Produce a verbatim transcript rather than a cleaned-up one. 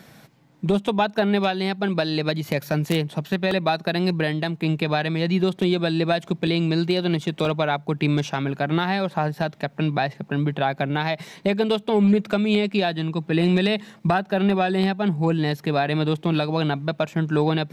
दोस्तों बात करने वाले हैं अपन बल्लेबाजी सेक्शन से। सबसे पहले बात करेंगे ब्रेंडन किंग के बारे में। यदि दोस्तों ये बल्लेबाज को प्लेइंग मिलती है तो निश्चित तौर पर आपको टीम में शामिल करना है और साथ ही साथ कैप्टन वाइस कैप्टन भी ट्राई करना है, लेकिन दोस्तों उम्मीद कमी है कि आज इनको प्लेइंग मिले। बात करने वाले हैं अपन होलनेस के बारे में। दोस्तों लगभग नब्बे परसेंट लोगों ने